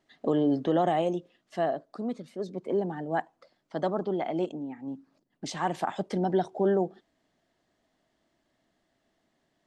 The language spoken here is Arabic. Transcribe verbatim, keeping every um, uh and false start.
والدولار عالي، فقيمة الفلوس بتقل مع الوقت. فده برضو اللي قلقني، يعني مش عارفة احط المبلغ كله